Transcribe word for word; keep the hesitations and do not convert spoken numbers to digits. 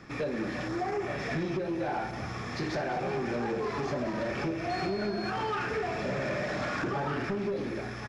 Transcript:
어떤 이경자 집사라고 하는 것을 그 사람들의 그 많은 성경입니다.